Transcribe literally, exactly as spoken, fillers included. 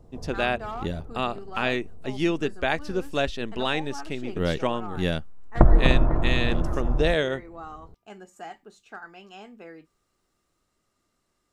to that, yeah. Uh, I, I yielded back to the flesh, and blindness came even right. stronger. Yeah. And and from there, very well. And the set was charming and very